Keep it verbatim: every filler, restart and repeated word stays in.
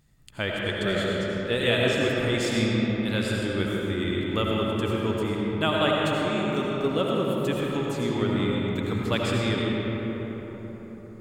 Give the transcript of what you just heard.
High expectations. Yeah, it has to do with pacing. It has to do with the level of difficulty. Now, like, to me, the, the level of difficulty or the, the complexity of